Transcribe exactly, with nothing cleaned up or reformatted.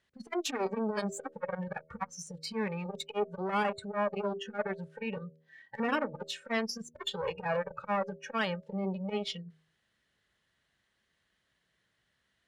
For centuries, England suffered under that process of tyranny which gave the lie to all the old charters of freedom, and out of which France especially gathered a cause of triumph and indignation.